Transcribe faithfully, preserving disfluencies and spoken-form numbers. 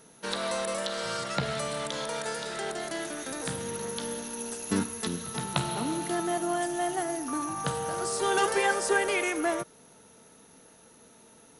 Aunque me duele el alma, tan solo pienso en irme.